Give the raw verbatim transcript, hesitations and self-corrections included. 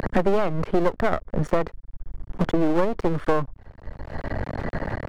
At the end, he looked up and said, "What are you waiting for?"